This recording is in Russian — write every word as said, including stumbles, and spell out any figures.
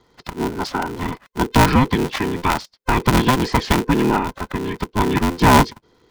Ну, на самом деле, но тоже это ничего не даст. Поэтому я не совсем понимаю, как они это планируют делать.